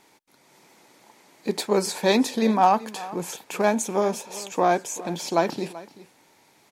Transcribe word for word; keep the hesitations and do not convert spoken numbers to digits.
It was faintly marked with transverse stripes and slightly.